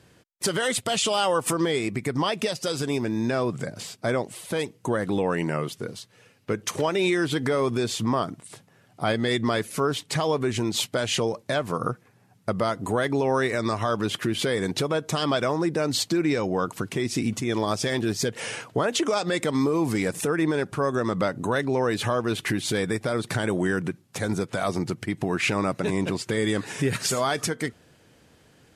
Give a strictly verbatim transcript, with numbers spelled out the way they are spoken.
It's a very special hour for me because my guest doesn't even know this. I don't think Greg Laurie knows this. But twenty years ago this month, I made my first television special ever about Greg Laurie and the Harvest Crusade. Until that time, I'd only done studio work for K C E T in Los Angeles. He said, why don't you go out and make a movie, a thirty-minute program about Greg Laurie's Harvest Crusade? They thought it was kind of weird that tens of thousands of people were showing up in Angel Stadium. Yes. So I took a